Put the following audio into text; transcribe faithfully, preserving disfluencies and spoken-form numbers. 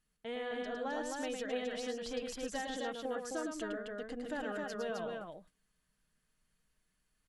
And unless Major Anderson takes possession of Fort Sumter, the Confederates will.